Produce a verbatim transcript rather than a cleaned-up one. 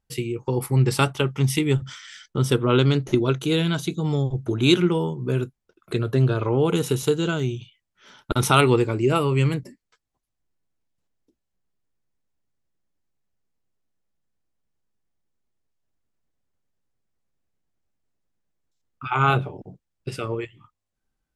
si el juego fue un desastre al principio. Entonces probablemente igual quieren así como pulirlo, ver que no tenga errores, etcétera, y lanzar algo de calidad, obviamente. Ah, no, eso es obvio.